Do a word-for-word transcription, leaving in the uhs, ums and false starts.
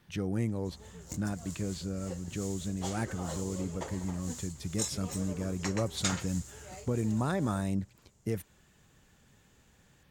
Joe Ingles, not because of Joe's any lack of ability, but because, you know, to, to get something, you got to give up something. But in my mind, if